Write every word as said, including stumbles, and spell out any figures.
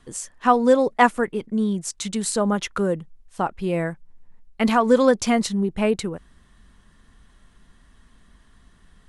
How little effort it needs to do so much good, thought Pierre, and how little attention we pay to it.